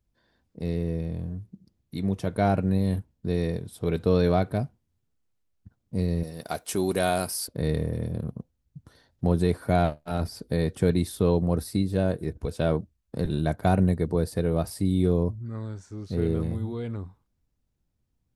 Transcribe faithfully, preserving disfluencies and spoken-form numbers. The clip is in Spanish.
eh, y mucha carne, de, sobre todo de vaca, eh, achuras, eh, mollejas, eh, chorizo, morcilla y después ya el- la carne que puede ser vacío. No, eso suena eh, muy bueno.